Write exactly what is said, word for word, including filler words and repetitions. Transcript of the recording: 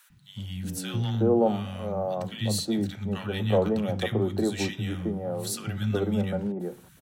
И в целом, в целом открылись некоторые направления, которые требуют изучения в современном мире.